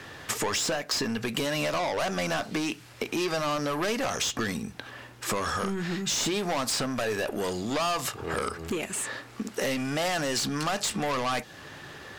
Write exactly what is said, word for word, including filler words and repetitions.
for sex in the beginning at all. That may not be even on the radar screen for her. Mm-hmm. She wants somebody that will love her. Yes. A man is much more like